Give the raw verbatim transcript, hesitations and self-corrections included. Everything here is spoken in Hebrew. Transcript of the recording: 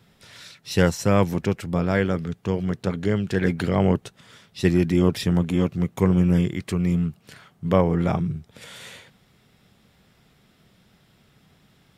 שעשה עבודות בלילה בתור מתרגם טלגרמות של ידיעות שמגיעות מכל מיני עיתונים בעולם.